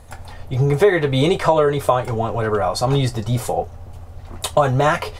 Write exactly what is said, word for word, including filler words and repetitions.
You can configure it to be any color, any font you want, whatever else. I'm gonna use the default. On Mac,